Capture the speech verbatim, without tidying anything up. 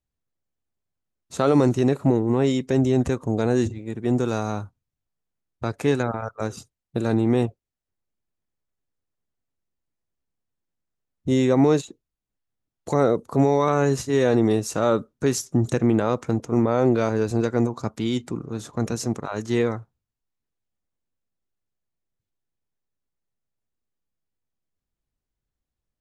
O sea, lo mantiene como uno ahí pendiente con ganas de seguir viendo la, la que, la, las- el anime. Y digamos, cua- ¿cómo va ese anime? ¿Está pues terminado de pronto el manga? ¿Ya están sacando capítulos? ¿Cuántas temporadas lleva?